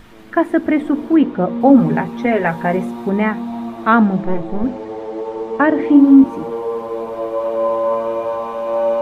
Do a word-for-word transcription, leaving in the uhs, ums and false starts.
ca să presupui că omul acela care spunea am văzut ar fi mințit.